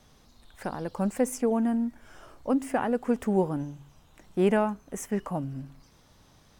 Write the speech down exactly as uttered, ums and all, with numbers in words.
Für alle Konfessionen und für alle Kulturen. Jeder ist willkommen.